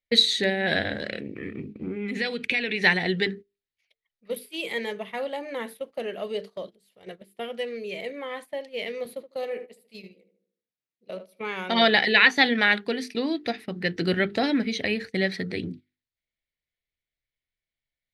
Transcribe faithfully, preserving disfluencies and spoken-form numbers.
مش نزوّد calories على قلبنا. بُصّي، أنا باحاول أمنع السكر الأبيض خالص، فأنا باستخدم يا إما عسل يا إما سكر stevia لو تسمعي عنه. آه، لأ العسل مع الcoleslaw تحفة بجد، جرّبتها ما فيش أي اختلاف صدقيني.